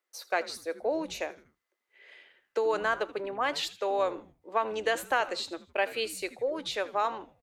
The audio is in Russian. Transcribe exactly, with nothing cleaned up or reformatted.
в качестве коуча, то надо понимать, что вам недостаточно в профессии коуча, вам